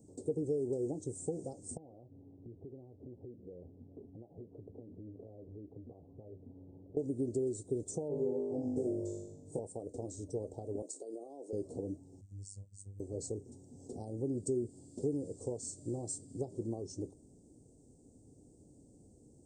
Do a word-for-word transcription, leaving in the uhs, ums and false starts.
It's got to be very aware. Once you've fought that fire, you're still going to have some heat there, and that heat could potentially uh, recombust. So what we're going to do is we're going to trial your on-board firefighting appliances dry powder once again. They are very common in this sort of vessel, and when you do, bring it across nice rapid motion.